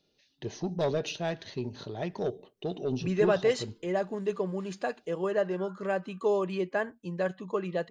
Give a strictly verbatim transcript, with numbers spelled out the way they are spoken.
De voetbalwedstrijd ging gelijk op, tot onze Bide batez, ploeg op een... erakunde komunistak egoera demokratiko horietan indartuko lirateke.